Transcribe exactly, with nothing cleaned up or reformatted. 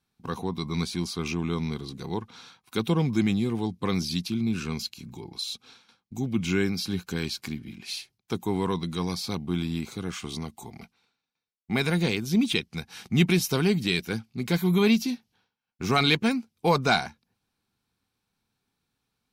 прохода доносился оживленный разговор, в котором доминировал пронзительный женский голос. Губы Джейн слегка искривились. Такого рода голоса были ей хорошо знакомы. — Моя дорогая, это замечательно. Не представляю, где это. Как вы говорите? Жуан Ле Пен? О, да.